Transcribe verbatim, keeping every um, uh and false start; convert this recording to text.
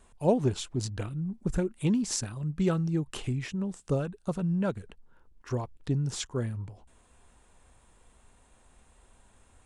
All this was done without any sound beyond the occasional thud of a nugget dropped in the scramble.